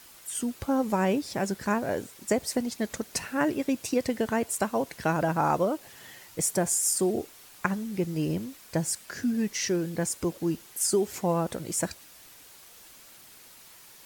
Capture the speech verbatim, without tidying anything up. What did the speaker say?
super weich. Also gerade, selbst wenn ich eine total irritierte, gereizte Haut gerade habe, ist das so angenehm. Das kühlt schön, das beruhigt sofort. Und ich sage,